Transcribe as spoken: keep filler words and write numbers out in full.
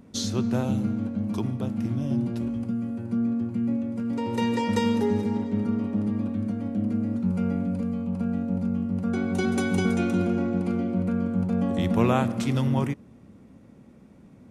Sotto combattimento, i polacchi non morirono.